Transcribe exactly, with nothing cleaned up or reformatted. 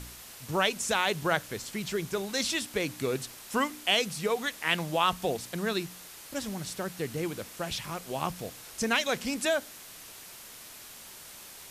Bright Side Breakfast, featuring delicious baked goods, fruit, eggs, yogurt, and waffles. And really, who doesn't want to start their day with a fresh hot waffle? Tonight, La Quinta,